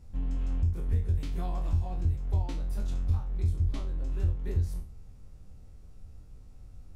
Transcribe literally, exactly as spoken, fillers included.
The bigger they are, the harder they fall. I touch a pot mixed with punning a little bit of